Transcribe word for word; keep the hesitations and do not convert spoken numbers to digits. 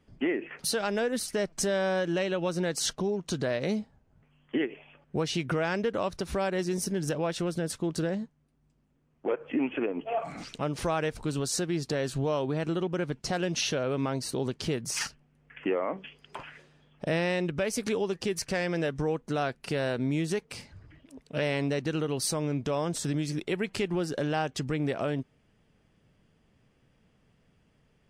Yes. So I noticed that uh, Layla wasn't at school today. Yes. Was she grounded after Friday's incident? Is that why she wasn't at school today? What incident? On Friday, because it was Sibby's Day as well. We had a little bit of a talent show amongst all the kids. Yeah. And basically all the kids came and they brought like uh, music. And they did a little song and dance to the music. Every kid was allowed to bring their own